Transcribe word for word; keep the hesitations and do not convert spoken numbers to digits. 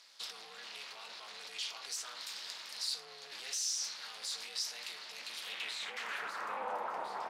So in Nepal, Bangladesh, Pakistan. So yes, uh, so yes, thank you, thank you, thank you so much.